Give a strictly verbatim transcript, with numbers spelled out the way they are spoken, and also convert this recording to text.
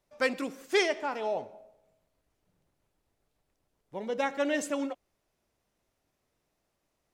pentru fiecare om. Vom vedea că nu este un